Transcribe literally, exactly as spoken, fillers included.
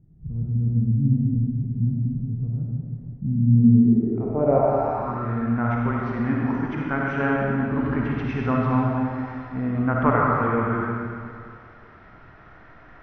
Aparat nasz policyjny uchwycił także grupkę dzieci siedzącą na torach kolejowych.